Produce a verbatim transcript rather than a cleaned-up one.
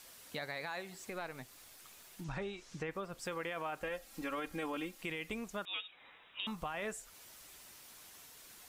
क्या कहेगा आयुष इसके बारे में? भाई देखो, सबसे बढ़िया बात है जो रोहित ने बोली कि रेटिंग्स में हम बायस